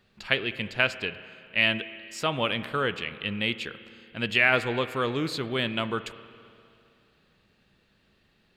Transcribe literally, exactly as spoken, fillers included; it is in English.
tightly contested, and somewhat encouraging in nature. And the Jazz will look for elusive win number